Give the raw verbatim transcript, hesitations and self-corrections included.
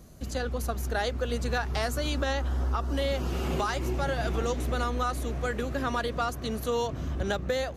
इस चैनल को सब्सक्राइब कर लीजिएगा। ऐसे ही मैं अपने बाइक्स पर व्लॉग्स बनाऊंगा। सुपर ड्यूक है हमारे पास तीन सौ नब्बे,